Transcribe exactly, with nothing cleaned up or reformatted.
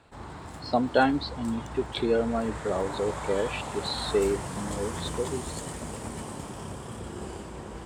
Sometimes I need to clear my browser cache to save more stories.